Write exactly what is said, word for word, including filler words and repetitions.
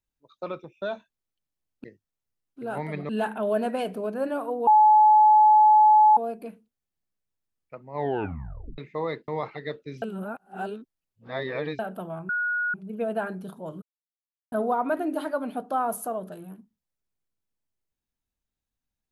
مختار تفاح. لا المهم طبعا، انه لا هو نبات، هو ده هو فواكه. طب ما هو الفواكه هو حاجة بتزرع لا لا يعرز. لا طبعا، دي بعيدة عن دي خالص. هو عامة دي حاجة بنحطها على السلطة يعني.